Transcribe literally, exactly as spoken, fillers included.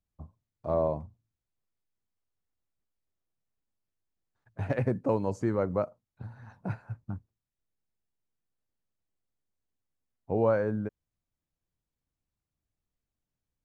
اه. انت ونصيبك بقى. هو